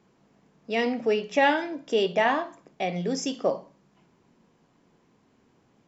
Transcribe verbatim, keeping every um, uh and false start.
Yan Hui Chang Kay Das and Lucy Koh